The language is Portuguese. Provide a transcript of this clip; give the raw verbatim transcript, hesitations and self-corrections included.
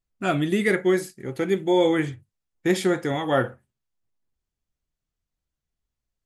Não, me liga depois. Eu tô de boa hoje. Fechou, então, aguardo.